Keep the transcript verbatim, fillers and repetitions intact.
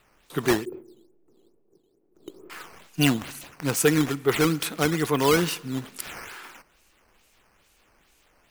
Gebet. Hm. Das singen bestimmt einige von euch. Hm.